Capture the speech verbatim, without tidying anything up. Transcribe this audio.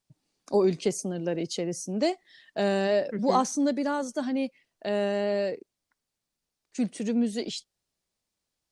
O ülke sınırları içerisinde. E, bu aslında biraz da hani e, kültürümüzü işte